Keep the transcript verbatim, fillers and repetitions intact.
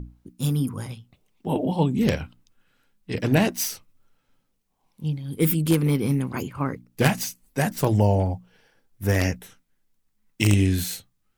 anyway. Well, well, yeah. Yeah, and that's... You know, if you're giving it in the right heart. That's that's a law that is